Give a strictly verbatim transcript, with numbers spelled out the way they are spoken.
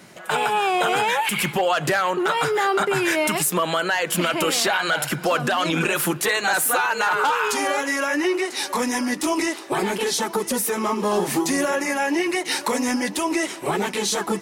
Tukipoa down tukisimama naye tunatoshana, tukipoa down ni mrefu tena sana. Tiralila nyingi kwenye mitungi wanakesha kutusema mbovu. Tiralila nyingi kwenye mitungi wanakesha